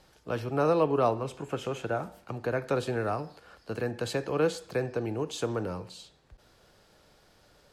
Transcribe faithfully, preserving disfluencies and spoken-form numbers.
La jornada laboral dels professors serà, amb caràcter general, de trenta-set hores trenta minuts setmanals.